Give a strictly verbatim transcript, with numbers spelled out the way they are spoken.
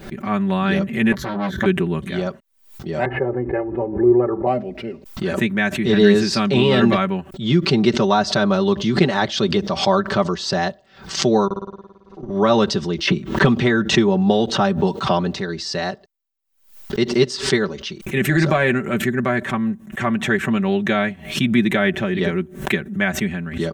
online, yep. and it's always good to look at. Yep. Yeah. Actually, I think that was on Blue Letter Bible, too. Yeah, I think Matthew Henry's is. is on Blue and Letter Bible. You can get, the last time I looked, you can actually get the hardcover set for relatively cheap compared to a multi-book commentary set. It, it's fairly cheap. And if you're going to so. buy an, if you're going to buy a com- commentary from an old guy, he'd be the guy to tell you to yep. go to get Matthew Henry. Yep.